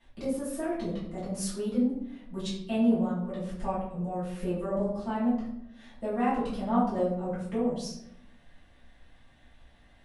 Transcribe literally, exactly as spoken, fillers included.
It is asserted that in Sweden, which anyone would have thought a more favorable climate, the rabbit cannot live out of doors.